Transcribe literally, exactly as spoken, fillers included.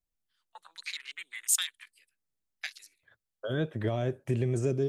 Bakın bu kelimeyi bilmeyeni sayyok Türkiye'de. Herkes biliyor. Evet, gayet dilimize de